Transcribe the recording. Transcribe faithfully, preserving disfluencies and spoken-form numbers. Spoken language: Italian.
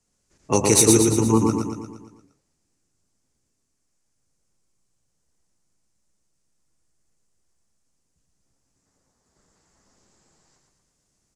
Ho chiesto questa domanda.